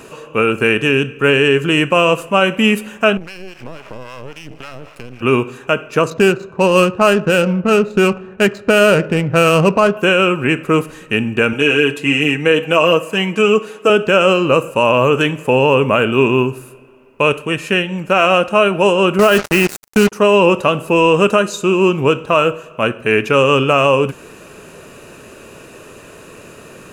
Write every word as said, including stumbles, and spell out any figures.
Well, they did bravely buff my beef and made my body black and blue. At justice court I then pursue, expecting hell by their reproof. Indemnity made nothing do, the dell a farthing for my loof. But wishing that I would right peace, to trot on foot I soon would tire. My page aloud